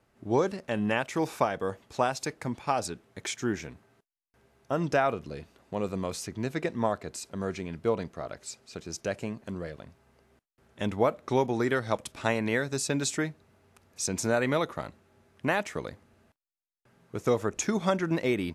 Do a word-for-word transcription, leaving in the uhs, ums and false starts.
Wood and natural fiber plastic composite extrusion. Undoubtedly, one of the most significant markets emerging in building products, such as decking and railing. And what global leader helped pioneer this industry? Cincinnati Milacron. Naturally. With over two hundred eighty